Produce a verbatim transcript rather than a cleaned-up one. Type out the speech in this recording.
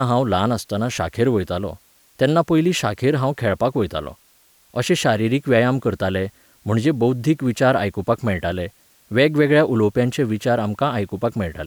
हांव ल्हान आसतना शाखेर वयतालों, तेन्ना पयलीं शाखेर हांव खेळपाक वयतालों. अशे शारिरीक व्यायाम करताले, म्हणजे बौध्दीक विचार आयकुपाक मेळटाले, वेगवेगळ्या उलोवप्यांचे विचार आमकां आयकुपाक मेळटाले.